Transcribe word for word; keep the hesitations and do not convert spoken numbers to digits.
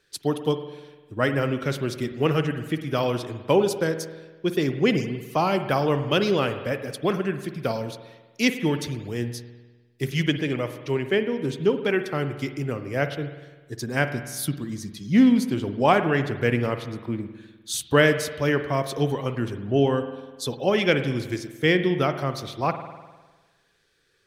Sportsbook. Right now, new customers get one hundred fifty dollars in bonus bets with a winning five dollar moneyline bet. That's one hundred fifty dollars if your team wins. If you've been thinking about joining FanDuel, there's no better time to get in on the action. It's an app that's super easy to use. There's a wide range of betting options, including spreads, player props, over-unders, and more. So all you got to do is visit FanDuel.com slash lock.